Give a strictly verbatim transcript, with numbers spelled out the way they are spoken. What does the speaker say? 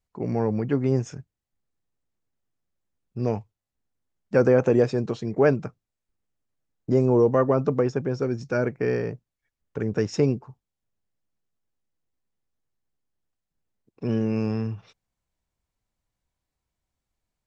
como lo mucho quince. No, ya te gastaría ciento cincuenta. ¿Y en Europa cuántos países piensas visitar? Que treinta y cinco. Mm,